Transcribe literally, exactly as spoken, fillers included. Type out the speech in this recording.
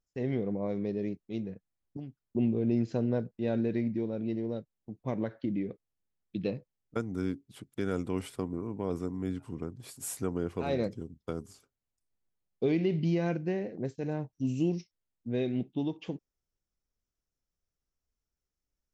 Sevmiyorum A V M'lere gitmeyi de. Tıklım tıklım böyle insanlar bir yerlere gidiyorlar, geliyorlar. Çok parlak geliyor bir de. Ben de çok genelde hoşlanmıyorum ama bazen mecburen işte sinemaya falan Aynen. gidiyorum sadece. Öyle bir yerde mesela huzur ve mutluluk çok